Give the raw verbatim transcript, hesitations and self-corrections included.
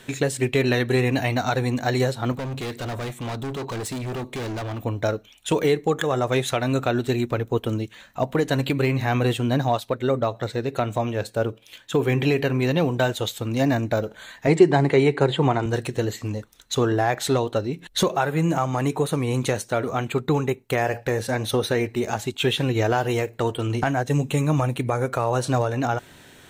Class retired librarian అయిన Arvind alias Anupam Kher తన wife మధుతో కలిసి యూరోప్కి వెళ్దాం అనుకుంటారు. సో ఎయిర్పోర్ట్లో వాళ్ళ వైఫ్ సడన్గా కళ్ళు తిరిగి పడిపోతుంది. అప్పుడే తనకి బ్రెయిన్ హ్యామరేజ్ ఉందని హాస్పిటల్లో డాక్టర్స్ అయితే కన్ఫర్మ్ చేస్తారు. సో వెంటిలేటర్ మీదనే ఉండాల్సి వస్తుంది అని అంటారు. అయితే దానికి అయ్యే ఖర్చు మనందరికీ తెలిసిందే. సో ల్యాక్స్లో అవుతుంది. సో అరవింద్ ఆ మనీ కోసం ఏం చేస్తాడు అండ్ చుట్టూ ఉండే క్యారెక్టర్స్ అండ్ సొసైటీ ఆ సిచ్యువేషన్ ఎలా రియాక్ట్ అవుతుంది అండ్ అతి ముఖ్యంగా మనకి బాగా కావాల్సిన వాళ్ళని అలా